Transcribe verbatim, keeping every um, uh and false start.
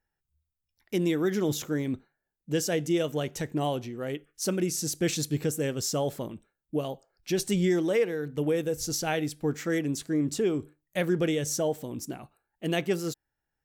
in the original Scream, this idea of like technology, right? Somebody's suspicious because they have a cell phone. Well, just a year later, the way that society's portrayed in Scream two, everybody has cell phones now. And that gives us